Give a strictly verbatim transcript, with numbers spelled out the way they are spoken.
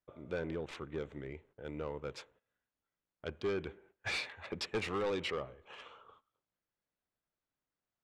then you'll forgive me and know that I did, I did really try.